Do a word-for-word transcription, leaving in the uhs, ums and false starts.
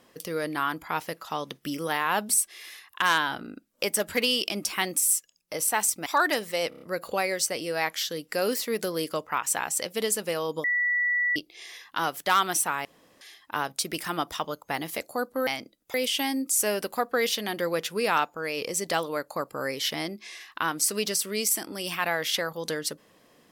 through a nonprofit called B Labs. Um, it's a pretty intense assessment. Part of it requires that you actually go through the legal process, if it is available, of domicile uh, to become a public benefit corporation. So the corporation under which we operate is a Delaware corporation. Um, so we just recently had our shareholders